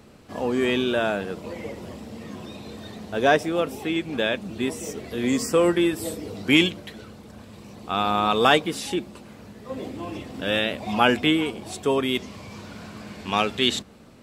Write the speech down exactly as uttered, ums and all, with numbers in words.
will uh, guys, you are seeing that this resort is built uh, like a ship, a multi-storied multi